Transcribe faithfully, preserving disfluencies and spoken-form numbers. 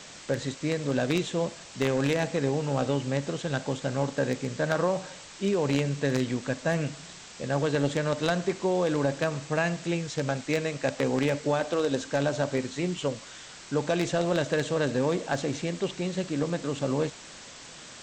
persistiendo el aviso de oleaje de uno a dos metros en la costa norte de Quintana Roo y oriente de Yucatán. En aguas del Océano Atlántico, el huracán Franklin se mantiene en categoría cuatro de la escala Saffir-Simpson, localizado a las tres horas de hoy a seiscientos quince kilómetros al oeste